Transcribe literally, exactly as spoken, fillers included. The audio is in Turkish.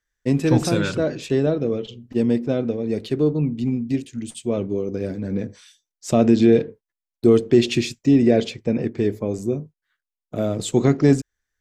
Çok Enteresan severim. işler, şeyler de var. Yemekler de var. Ya kebabın bin bir türlüsü var bu arada yani hani sadece dört beş çeşit değil gerçekten epey fazla. Ee, sokak